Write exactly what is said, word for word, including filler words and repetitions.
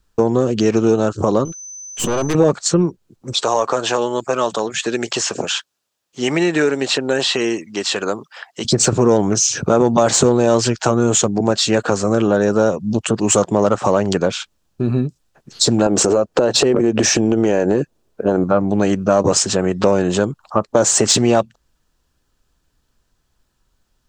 Sonra geri döner falan. Sonra bir baktım işte Hakan Çalhanoğlu penaltı almış, dedim iki sıfır. Yemin ediyorum içimden şey geçirdim. iki sıfır olmuş. Ben bu Barcelona'yı azıcık tanıyorsam bu maçı ya kazanırlar ya da bu tur uzatmalara falan gider. Hı hı. İçimden mesela hatta şey bile düşündüm yani. Yani ben buna iddia basacağım, iddia oynayacağım. Hatta seçimi yap